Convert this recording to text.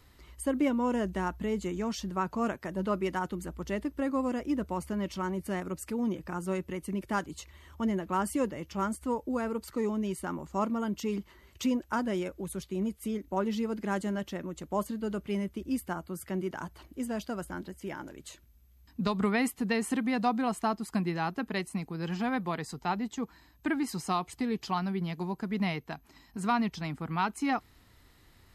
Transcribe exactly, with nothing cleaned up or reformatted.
Srbija mora da pređe još dva koraka da dobije datum za početak pregovora i da postane članica Evropske unije, kazao je predsjednik Tadić. On je naglasio da je članstvo u Evropskoj uniji samo formalan čin, čin, a da je u suštini cilj bolji život građana, čemu će posredno doprineti i status kandidata. Izveštava Sandra Cvijanović. Dobru vest da je Srbija dobila status kandidata predsjedniku države Borisu Tadiću prvi su saopštili članovi njegovog kabineta. Zvanična informacija